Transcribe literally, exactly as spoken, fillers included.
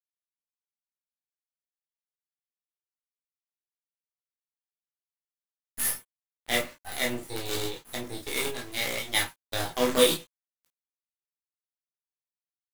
em em thì em thì chỉ là nghe nhạc uh, Âu Mỹ.